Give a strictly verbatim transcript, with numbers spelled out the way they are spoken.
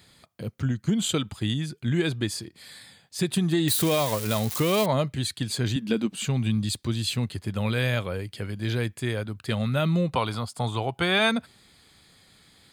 plus qu'une seule prise, l'U S B-C. C'est une vieille histoire, là encore, hein, puisqu'il s'agit de l'adoption d'une disposition qui était dans l'air et qui avait déjà été adoptée en amont par les instances européennes.